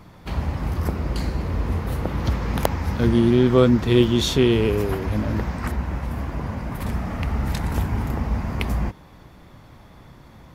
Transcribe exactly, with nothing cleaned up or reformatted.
여기 일 번 대기실에는